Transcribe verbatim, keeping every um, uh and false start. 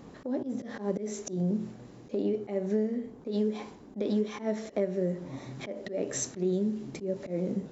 What is the hardest thing that you ever that you that you have ever had to explain to your parents?